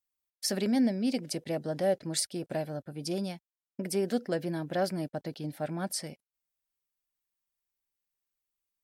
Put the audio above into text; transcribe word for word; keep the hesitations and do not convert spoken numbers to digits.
В современном мире, где преобладают мужские правила поведения, где идут лавинообразные потоки информации,